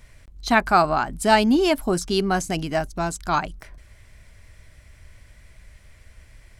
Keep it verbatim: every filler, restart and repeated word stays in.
Չակավա, ձայնի և խոսքի մասնագիտացված կայք։